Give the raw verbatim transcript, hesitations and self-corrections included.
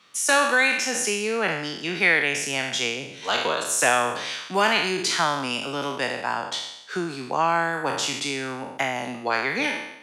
So great to see you and meet you here at A C M G. Likewise. So why don't you tell me a little bit about who you are, what you do, and why you're here?